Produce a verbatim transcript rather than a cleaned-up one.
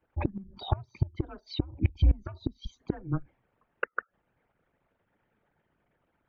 une translittération utilisant ce système.